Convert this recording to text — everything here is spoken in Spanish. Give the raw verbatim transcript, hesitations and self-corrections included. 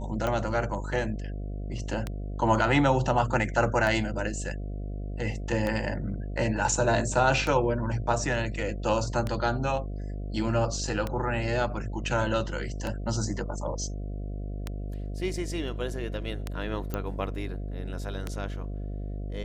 o juntarme a tocar con gente, ¿viste? Como que a mí me gusta más conectar por ahí, me parece. Este, en la sala de ensayo o en un espacio en el que todos están tocando y uno se le ocurre una idea por escuchar al otro, ¿viste? No sé si te pasa a vos. Sí, sí, sí, me parece que también a mí me gusta compartir en la sala de ensayo.